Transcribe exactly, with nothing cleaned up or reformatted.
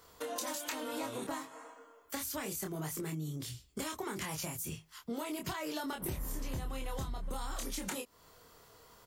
That's why some of us maningi. Ndaka kumankala chati. Mweni paila mabitsi ndina mwena wa maba. With your big